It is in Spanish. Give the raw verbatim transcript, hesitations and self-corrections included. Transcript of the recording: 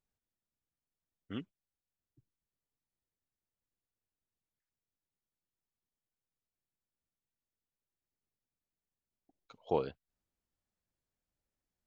¿Mm? Joder.